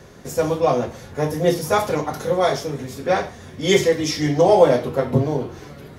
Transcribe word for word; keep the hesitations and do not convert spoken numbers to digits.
Это самое главное. Когда ты вместе с автором открываешь что-то для себя, и если это еще и новое, то как бы, ну,